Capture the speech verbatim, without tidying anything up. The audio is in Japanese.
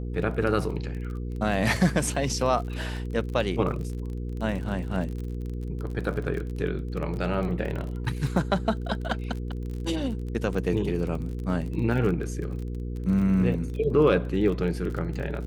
ペラペラだぞみたいな。はい最初はやっぱりそうなんですよ。はいはいはい。なんかペタペタ言ってるドラムだなみたいなペタペタ言ってるドラム、はい、なるんですよ。うんでそれをどうやっていい音にするかみたいな